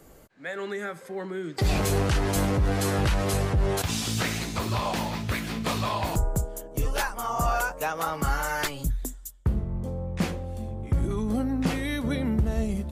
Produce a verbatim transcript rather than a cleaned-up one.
Men only have four moods. Breaking the law, breaking the law. You got my heart, got my mind. You and me, we made